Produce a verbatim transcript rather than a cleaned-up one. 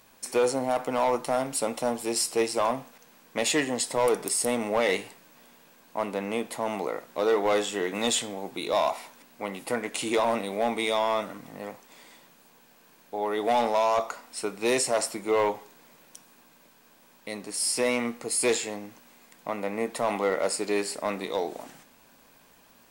This doesn't happen all the time. Sometimes this stays on. Make sure you install it the same way on the new tumbler, otherwise your ignition will be off. When you turn the key on, it won't be on, I mean, it'll, or it won't lock. So this has to go in the same position on the new tumbler as it is on the old one.